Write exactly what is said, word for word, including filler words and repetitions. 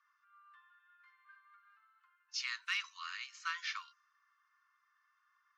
遣悲怀三首。